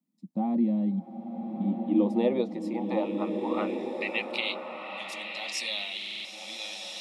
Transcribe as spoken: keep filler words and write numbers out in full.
universitaria y, y, y los nervios que siente al, al, al tener que enfrentarse a